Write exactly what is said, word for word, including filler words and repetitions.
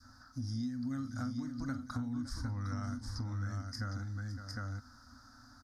Yeah, well, uh, we put a call for uh, for make uh, make. Uh,